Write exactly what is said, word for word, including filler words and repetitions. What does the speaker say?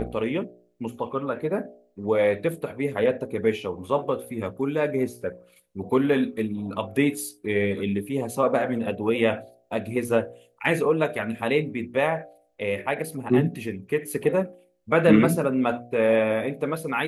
بطاريه مستقله كده وتفتح بيها عيادتك يا باشا، ومظبط فيها كل اجهزتك وكل الابديتس اللي فيها، سواء بقى من ادويه، اجهزه. عايز اقول لك يعني حاليا بيتباع آه، حاجه اسمها مم. انتيجين كيتس كده، بدل مم. مثلا ما ت- انت مثلا عايز